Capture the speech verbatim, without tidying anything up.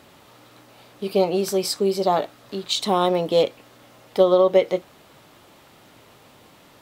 you can easily squeeze it out each time and get the little bit that